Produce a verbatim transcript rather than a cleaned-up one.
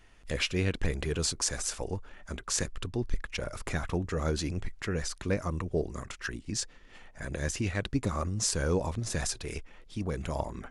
Ashley had painted a successful and acceptable picture of cattle drowsing picturesquely under walnut trees, and as he had begun, so of necessity he went on.